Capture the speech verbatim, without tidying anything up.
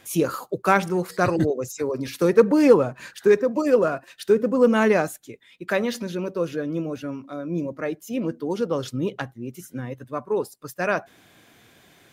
тех, у каждого второго сегодня, что это было, что это было, что это было на Аляске. И, конечно же, мы тоже не можем мимо пройти, мы тоже должны ответить на этот вопрос, постараться.